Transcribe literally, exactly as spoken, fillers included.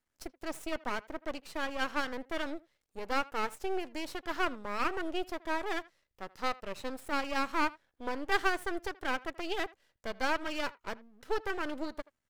चित्रस्य पात्रपरीक्षायाः अनन्तरं यदा कास्टिंग् निर्देशकः माम् अङ्गीचकार तथा प्रशंसायाः मन्दहासं च प्राकटयत् तदा मया अद्भुतम् अनुभूतम्।